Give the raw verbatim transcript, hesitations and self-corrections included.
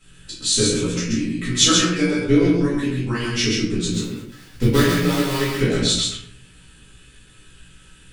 said the treaty, concerning that bill broken branch of the business, the brand I like best.